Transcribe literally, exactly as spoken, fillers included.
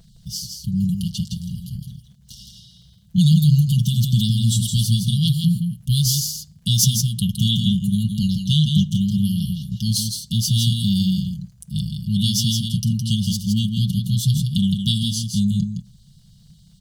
como una muchacha de la cámara. Bueno, como carteles para llevar en sus pasos de trabajo, pues ese es el cartel laboral para ti y para una. Entonces, ese, eh, eh, o ya sea que tú quieres escribir otra cosa y lo pegas en